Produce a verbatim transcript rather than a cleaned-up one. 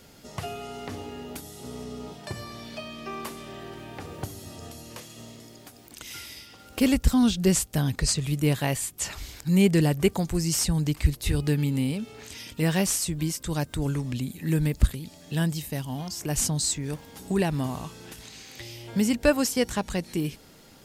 Quel étrange destin que celui des restes. Nés de la décomposition des cultures dominées, les restes subissent tour à tour l'oubli, le mépris, l'indifférence, la censure ou la mort. Mais ils peuvent aussi être apprêtés